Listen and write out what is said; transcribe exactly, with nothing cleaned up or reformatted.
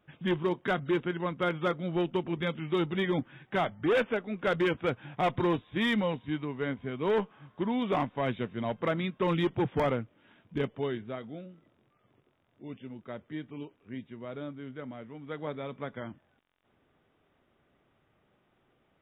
livrou cabeça de vantagem, Zagum voltou por dentro, os dois brigam cabeça com cabeça, aproximam-se do vencedor, cruzam a faixa final. Para mim, estão ali por fora. Depois, Zagum, último capítulo, Rit Varanda e os demais. Vamos aguardar o placar.